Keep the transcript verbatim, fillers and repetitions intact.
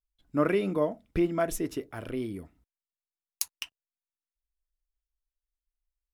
Noringo piny mar seche ariyo.